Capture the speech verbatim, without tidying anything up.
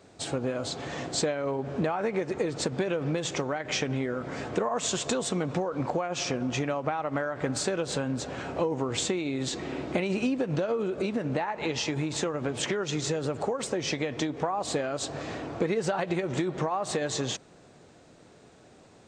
for this. So now I think it, it's a bit of misdirection here. There are still some important questions, you know, about American citizens overseas, and he, even though even that issue he sort of obscures. He says, of course they should get due process, but his idea of due process is